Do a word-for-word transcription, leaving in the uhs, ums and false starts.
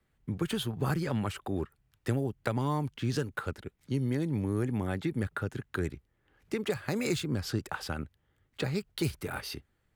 بہٕ چھس واریاہ مشکور تمو تمام چیزن خٲطرٕ یم میٲنۍ مٲلۍ ماجِہ مےٚ خٲطرٕ کٔرۍ۔ تم چھ ہمیشہٕ مےٚ سۭتۍ آسان چاہے کینٛہہ تِہ آسہ۔